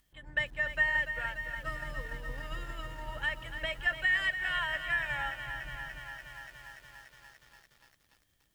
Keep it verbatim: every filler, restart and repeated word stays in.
can make a bad rock. Ooh, I can make a bad rock girl.